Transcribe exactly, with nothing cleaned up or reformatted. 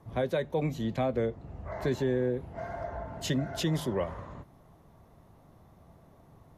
还在攻击他的这些亲亲属了。